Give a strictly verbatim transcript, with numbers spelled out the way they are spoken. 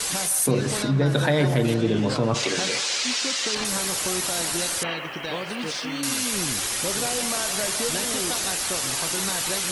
そうです。意外と早いタイミングでもうそうなってるんで。